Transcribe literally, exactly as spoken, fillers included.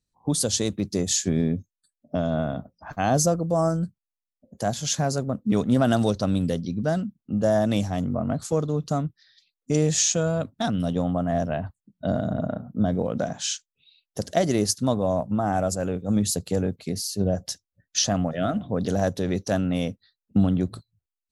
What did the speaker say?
húszas építésű házakban, társasházakban, jó, nyilván nem voltam mindegyikben, de néhányban megfordultam, és nem nagyon van erre megoldás. Tehát egyrészt maga már az elő, a műszaki előkészület sem olyan, hogy lehetővé tenné mondjuk